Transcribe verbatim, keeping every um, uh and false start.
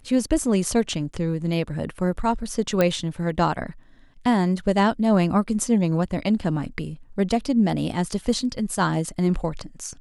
She was busily searching through the neighborhood for a proper situation for her daughter, and, without knowing or considering what their income might be, rejected many as deficient in size and importance.